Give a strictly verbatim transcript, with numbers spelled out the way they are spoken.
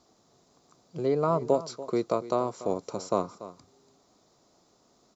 Layla bought Kueh Dadar For Thursa